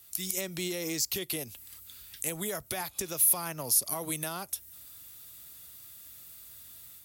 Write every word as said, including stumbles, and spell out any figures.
The N B A is kicking, and we are back to the finals, are we not?